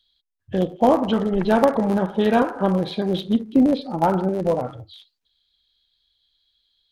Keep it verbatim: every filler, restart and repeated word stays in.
El foc joguinejava com una fera amb les seves víctimes abans de devorar-les.